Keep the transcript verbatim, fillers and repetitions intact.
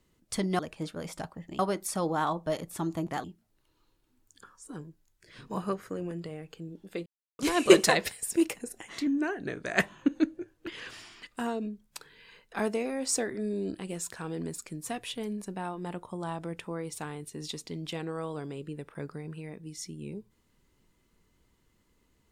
to know like has really stuck with me. I know it so well, but it's something that awesome. Well, hopefully one day I can figure out what my blood type is because I do not know that. um, are there certain, I guess, common misconceptions about medical laboratory sciences just in general, or maybe the program here at V C U?